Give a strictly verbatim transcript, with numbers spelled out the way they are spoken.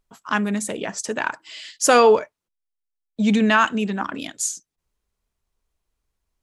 I'm going to say yes to that. So you do not need an audience.